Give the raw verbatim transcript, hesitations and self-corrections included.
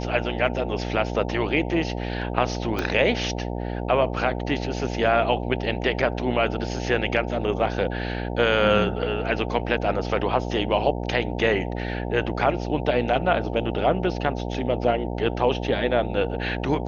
ist also ein ganz anderes Pflaster. Theoretisch hast du recht, aber praktisch ist es ja auch mit Entdeckertum, also das ist ja eine ganz andere Sache, äh, also komplett anders, weil du hast ja überhaupt kein Geld. Äh, du kannst untereinander, also wenn du dran bist, kannst du zu jemandem sagen, äh, tauscht hier einer, eine, du